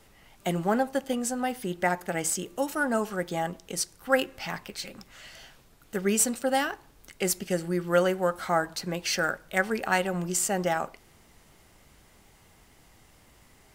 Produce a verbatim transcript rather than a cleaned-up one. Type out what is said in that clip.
And one of the things in my feedback that I see over and over again is great packaging. The reason for that is because we really work hard to make sure every item we send out